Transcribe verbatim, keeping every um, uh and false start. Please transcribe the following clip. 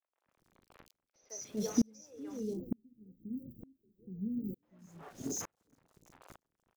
Sa fiancée ayant